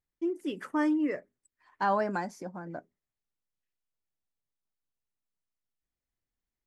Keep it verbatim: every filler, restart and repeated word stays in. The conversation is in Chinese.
星际穿越，哎，我也蛮喜欢的。